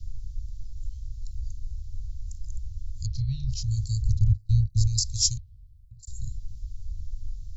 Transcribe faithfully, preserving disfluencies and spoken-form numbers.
А ты видел чувака, который из москвича?